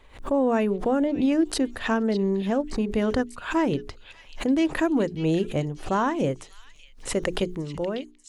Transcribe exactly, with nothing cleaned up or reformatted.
Oh, I wanted you to come and help me build a kite, and then come with me and fly it," said the kitten boy.